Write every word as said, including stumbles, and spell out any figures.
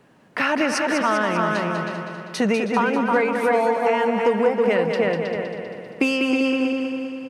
God is kind to the ungrateful and the wicked. Be